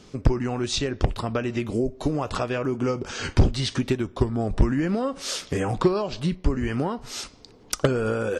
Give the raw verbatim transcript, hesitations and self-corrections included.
polluant le ciel pour trimballer des gros cons à travers le globe pour discuter de comment polluer moins. Et encore, je dis polluer moins. Euh,